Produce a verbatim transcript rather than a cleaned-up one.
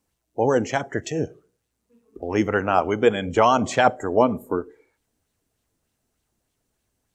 Well, we're in chapter two. Believe it or not, we've been in John chapter one for